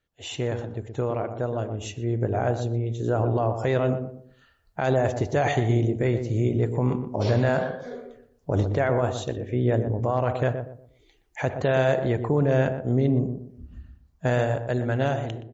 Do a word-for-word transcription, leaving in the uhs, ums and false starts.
الشيخ الدكتور عبد الله بن شبيب العازمي جزاه الله خيرا على افتتاحه لبيته لكم ولنا وللدعوة السلفية المباركة، حتى يكون من المناهل